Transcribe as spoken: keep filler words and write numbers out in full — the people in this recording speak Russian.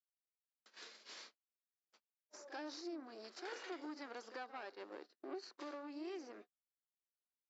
Скажи, мы часто будем разговаривать? Мы скоро уедем.